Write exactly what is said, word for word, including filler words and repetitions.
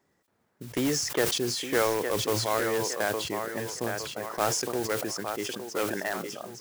These sketches show a Bavaria statue influenced by classical representations of an Amazon.